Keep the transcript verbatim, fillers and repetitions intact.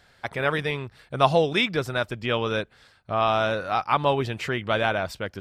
and everything, and the whole league doesn't have to deal with it. Uh, I'm always intrigued by that aspect.